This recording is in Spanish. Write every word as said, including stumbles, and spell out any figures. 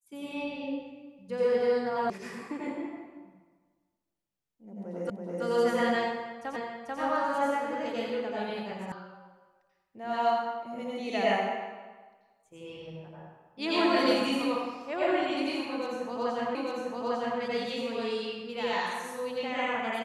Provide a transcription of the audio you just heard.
Sí, yo, yo no. No puede, puede. Todos están. Chama, chama, todos están de que yo también me he cansado. No, es mentira. Sí, y es muy bellísimo. Es muy bellísimo con su esposa, con su esposa, es bellísimo. Y mira, su Instagram